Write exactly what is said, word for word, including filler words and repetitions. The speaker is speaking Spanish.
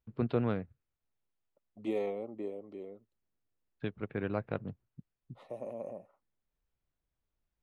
Punto nueve. Bien, bien, bien. Sí, prefiere la carne.